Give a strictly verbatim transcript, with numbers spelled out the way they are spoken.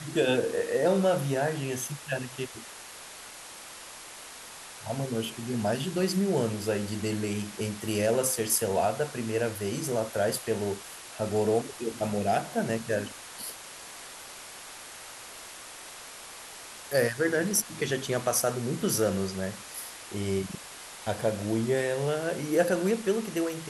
É uma viagem assim, cara, que. Ah, mano, eu acho que deu mais de dois mil anos aí de delay entre ela ser selada a primeira vez lá atrás pelo Hagoromo e o Hamurata, né, cara? É, é verdade, sim, porque já tinha passado muitos anos, né? E a Kaguya, ela. E a Kaguya, pelo que deu a